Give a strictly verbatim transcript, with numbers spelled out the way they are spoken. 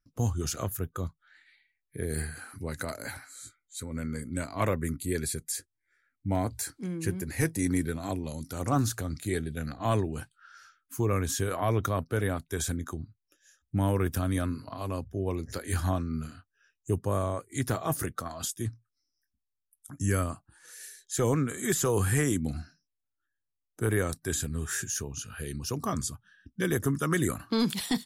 Pohjois-Afrikka, vaikka semmoinen ne arabinkieliset maat, mm-hmm. sitten heti niiden alla on tämä ranskankielinen alue. Fuudani se alkaa periaatteessa niin kuin Mauritanian alapuolelta ihan jopa Itä-Afrikaan asti. Ja se on iso heimo. Periaatteessa, no se on se heimo, se on kansa. neljäkymmentä miljoonaa. Mm.